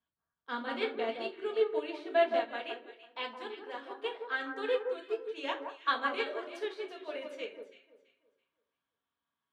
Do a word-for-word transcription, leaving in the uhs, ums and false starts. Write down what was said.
আমাদের ব্যতিক্রমী পরিষেবার ব্যাপারে একজন গ্রাহকের আন্তরিক প্রতিক্রিয়া আমাদের উচ্ছ্বসিত করেছে।